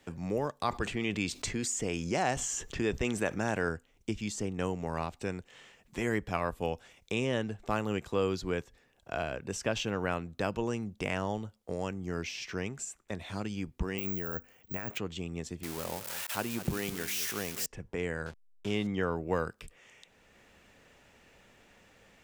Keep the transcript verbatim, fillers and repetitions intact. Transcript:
have more opportunities to say yes to the things that matter if you say no more often. Very powerful. And finally, we close with a discussion around doubling down on your strengths and how do you bring your natural genius, if you will, how do you bring your strengths to bear in your work?